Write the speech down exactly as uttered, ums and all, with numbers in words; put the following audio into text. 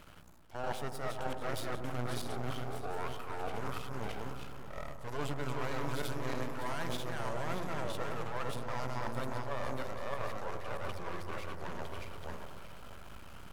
Paul sets out two basic principles for us, uh, for those who have been raised in Christ, now one is set their hearts and minds on things above,